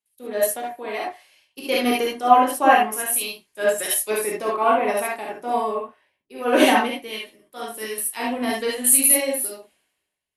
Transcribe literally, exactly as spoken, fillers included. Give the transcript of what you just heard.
hasta afuera y te meten todos los cuadernos así. Entonces después te toca volver a sacar todo y volver a meter. Entonces algunas veces hice eso.